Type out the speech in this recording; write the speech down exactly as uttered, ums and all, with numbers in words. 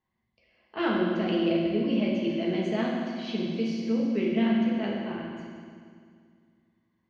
Hawn tajjeb li wieħed jifhem eżatt x'infissru bir-rati tal-qatt.